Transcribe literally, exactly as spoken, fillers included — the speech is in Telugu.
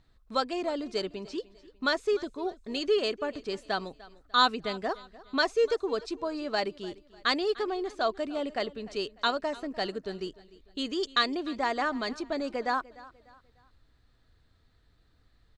వగైరాలు జరిపించి, మసీదుకు నిధి ఏర్పాటు చేస్తాము. ఆ విధంగా మసీదుకు వచ్చిపోయే వారికి అనేకమైన సౌకర్యాలు కల్పించే అవకాశం కలుగుతుంది. ఇది అన్ని విధాలా మంచి పనే గదా.